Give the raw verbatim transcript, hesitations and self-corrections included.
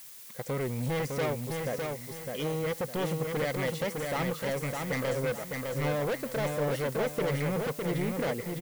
который нельзя упускать. И это тоже популярная часть самых разных схем развода. Но в этот раз уже брокеры немного переиграли.